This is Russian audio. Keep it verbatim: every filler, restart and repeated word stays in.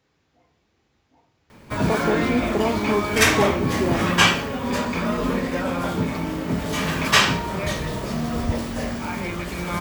Покажи красную цветку.